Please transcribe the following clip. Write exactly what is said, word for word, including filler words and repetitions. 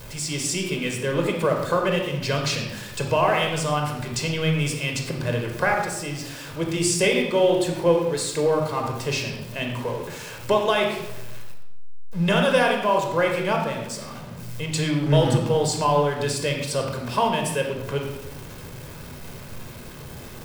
F T C is seeking is they're looking for a permanent injunction to bar Amazon from continuing these anti-competitive practices with the stated goal to, quote, restore competition, end quote. But, like, none of that involves breaking up Amazon into mm-hmm. multiple, smaller, distinct subcomponents that would put